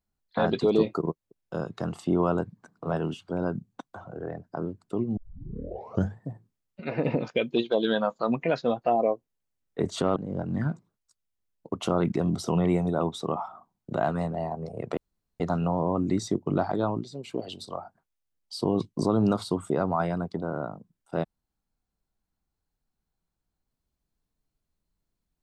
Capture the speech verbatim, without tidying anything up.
آه، على تيك بتقول ايه؟ توك ب- آه، كان في ولد، لا مش ولد، يعني حبيبته الم- ما خدتش بالي منها بصراحة، ممكن عشان هتعرف. اتشهر يغنيها، واتشهر الجنب، بس الأغنية دي جميلة أوي بصراحة بأمانة يعني. بعيد عن إن هو هو الليسي وكل حاجة، هو الليسي مش وحش بصراحة، بس هو ظالم نفسه في فئة معينة كده.